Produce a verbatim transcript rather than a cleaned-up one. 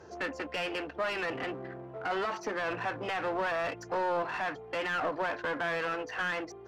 since have gained employment, and a lot of them have never worked or have been out of work for a very long time.